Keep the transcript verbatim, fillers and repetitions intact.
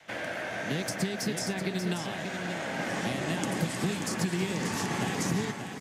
Nix takes it second and nine. And now completes to the edge. That's